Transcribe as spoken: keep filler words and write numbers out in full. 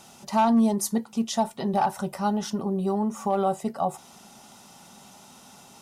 Mauretaniens Mitgliedschaft in der Afrikanischen Union vorläufig auf